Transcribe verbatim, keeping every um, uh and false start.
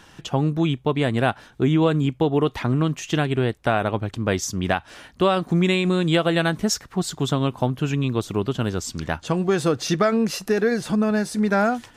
정부 입법이 아니라 의원 입법으로 당론 추진하기로 했다라고 밝힌 바 있습니다. 또한 국민의힘은 이와 관련한 태스크포스 구성을 검토 중인 것으로도 전해졌습니다. 정부에서 지방시대를 선언했습니다.